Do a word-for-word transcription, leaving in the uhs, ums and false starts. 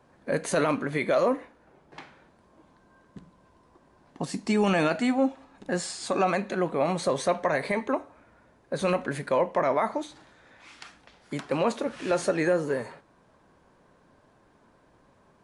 Este es el amplificador. Positivo, negativo. Es solamente lo que vamos a usar para ejemplo. Es un amplificador para bajos. Y te muestro aquí las salidas de